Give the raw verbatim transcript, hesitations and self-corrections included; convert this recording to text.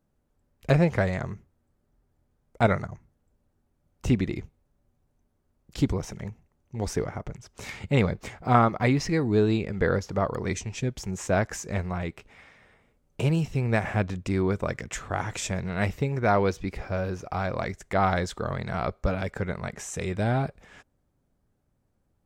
I think I am. I don't know. T B D. Keep listening. We'll see what happens. Anyway, um, I used to get really embarrassed about relationships and sex and like anything that had to do with like attraction. And I think that was because I liked guys growing up, but I couldn't like say that.